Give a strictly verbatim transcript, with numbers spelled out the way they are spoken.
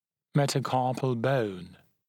metacarpal bone.